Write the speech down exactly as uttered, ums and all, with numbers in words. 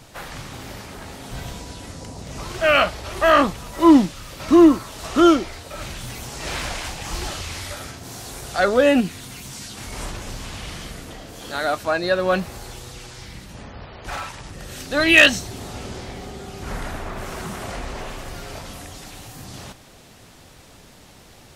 Uh, uh, ooh, ooh, ooh. I win. Now I gotta find the other one. There he is.